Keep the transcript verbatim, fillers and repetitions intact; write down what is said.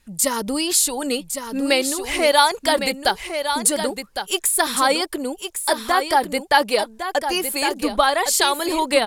ਜਾਦੂਈ ਸ਼ੋਅ ਨੇ ਮੈਨੂੰ ਹੈਰਾਨ ਕਰ ਦਿੱਤਾ ਜਦੋਂ ਇੱਕ ਸਹਾਇਕ ਨੂੰ ਅੱਧਾ ਕਰ ਦਿੱਤਾ ਗਿਆ ਅਤੇ ਫਿਰ ਦੁਬਾਰਾ ਸ਼ਾਮਲ ਹੋ ਗਿਆ।